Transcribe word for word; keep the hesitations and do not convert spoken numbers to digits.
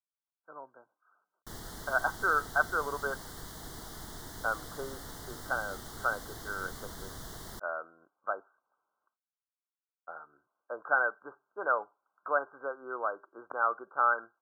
A little bit. Uh, after after a little bit, um, Cade is kind of trying to get your attention, um, Vice, um, and kind of just, you know, glances at you like, is now a good time?